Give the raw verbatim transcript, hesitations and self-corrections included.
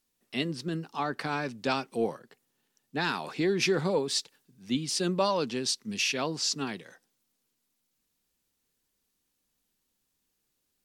ensman archive dot org. Now, here's your host, the symbologist, Michelle Snyder.